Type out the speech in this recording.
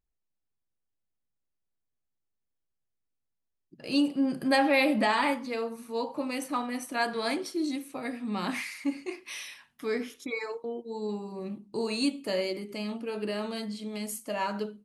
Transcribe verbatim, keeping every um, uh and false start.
E, na verdade, eu vou começar o mestrado antes de formar, porque o, o ITA, ele tem um programa de mestrado